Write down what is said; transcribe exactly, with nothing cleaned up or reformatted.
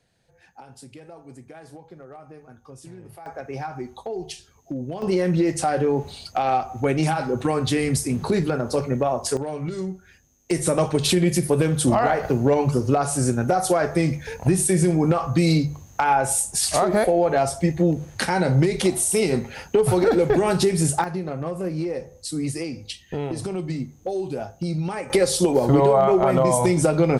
and together with the guys working around them, and considering the fact that they have a coach who won the N B A title uh, when he had LeBron James in Cleveland, I'm talking about Tyronn Lue, it's an opportunity for them to All right. right the wrongs of last season. And that's why I think this season will not be as straightforward okay. as people kind of make it seem. Don't forget, LeBron James is adding another year to his age. Mm. He's going to be older. He might get slower. slower we don't know when these things are going to